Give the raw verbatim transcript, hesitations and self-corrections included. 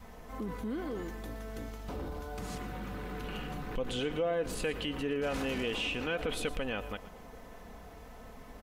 Угу. Поджигает всякие деревянные вещи. Но это все понятно.